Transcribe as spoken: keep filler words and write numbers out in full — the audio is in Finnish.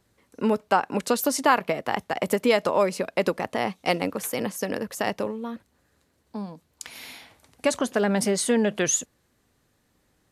Mutta, mutta se olisi tosi tärkeää, että, että se tieto olisi jo etukäteen ennen kuin sinne synnytykseen tullaan. Mm. Keskustelemme siis synnytys